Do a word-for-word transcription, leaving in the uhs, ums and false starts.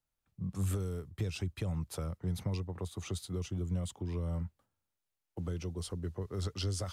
w pierwszej piątce, więc może po prostu wszyscy doszli do wniosku, że obejrzą go sobie, że